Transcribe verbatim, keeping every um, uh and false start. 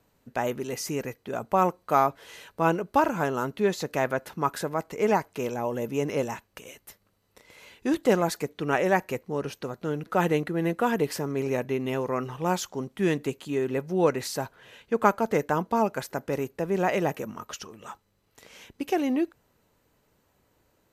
päiville siirrettyä palkkaa, vaan parhaillaan työssä käyvät maksavat eläkkeellä olevien eläkkeet. Yhteenlaskettuna eläkkeet muodostavat noin kaksikymmentäkahdeksan miljardin euron laskun työntekijöille vuodessa, joka katetaan palkasta perittävillä eläkemaksuilla. Mikäli nyt